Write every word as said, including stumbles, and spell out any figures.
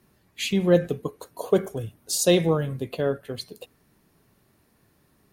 She read the book quickly, savouring the characters that came.